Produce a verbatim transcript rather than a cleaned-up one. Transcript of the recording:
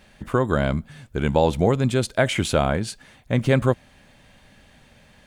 program that involves more than just exercise and can provide